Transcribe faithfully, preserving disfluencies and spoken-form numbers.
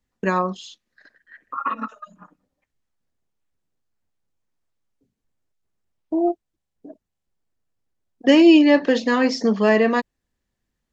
graus. Da ilha, pois não, isso no verão é mais.